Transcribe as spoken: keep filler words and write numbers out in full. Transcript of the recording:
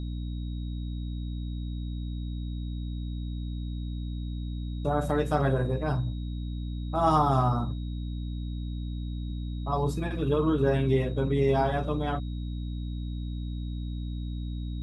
चार साढ़े चार हजार का क्या? हाँ हाँ हाँ। हाँ, उसमें तो जरूर जाएंगे, कभी आया तो मैं